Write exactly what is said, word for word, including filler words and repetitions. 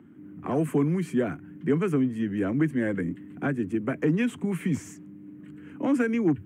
Our phone musia, the person G B, I'm with me. I think I just but any school fees. On any will